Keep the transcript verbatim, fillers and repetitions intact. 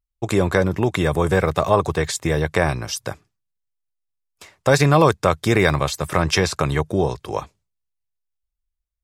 Lukion käynyt lukija voi verrata alkutekstiä ja käännöstä. Taisin aloittaa kirjan vasta Francescan jo kuoltua.